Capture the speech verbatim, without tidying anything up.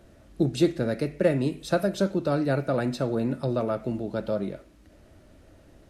Objecte d'aquest premi s'ha d'executar al llarg de l'any següent al de la convocatòria.